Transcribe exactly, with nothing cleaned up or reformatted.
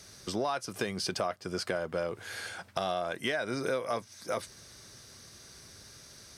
There's lots of things to talk to this guy about. Uh, yeah, this is a, a, a